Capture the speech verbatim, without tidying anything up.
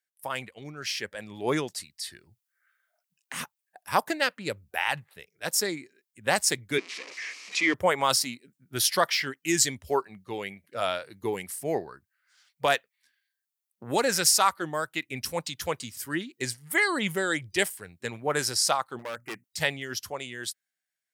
find ownership and loyalty to, how, how can that be a bad thing? That's a that's a good thing. To your point, Masi, the structure is important going uh, going forward. But what is a soccer market in twenty twenty-three is very, very different than what is a soccer market ten years, twenty years,